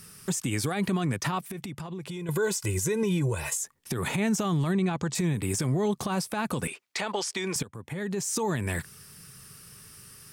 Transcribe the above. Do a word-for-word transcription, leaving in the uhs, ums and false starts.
University is ranked among the top fifty public universities in the U S Through hands-on learning opportunities and world-class faculty, Temple students are prepared to soar in their